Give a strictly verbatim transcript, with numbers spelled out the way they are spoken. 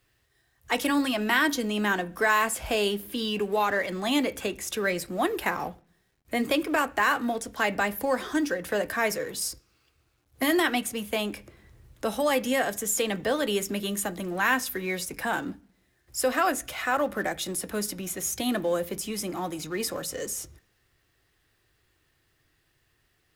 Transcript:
I can only imagine the amount of grass, hay, feed, water, and land it takes to raise one cow. Then think about that multiplied by four hundred for the Kaisers. And then that makes me think, the whole idea of sustainability is making something last for years to come. So how is cattle production supposed to be sustainable if it's using all these resources?